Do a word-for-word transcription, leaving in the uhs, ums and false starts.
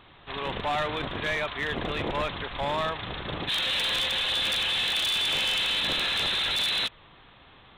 A little firewood today up here at Billy Foster Farm.